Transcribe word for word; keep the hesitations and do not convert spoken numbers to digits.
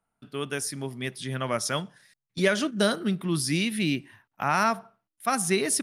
todo esse movimento de renovação e ajudando, inclusive, a fazer esse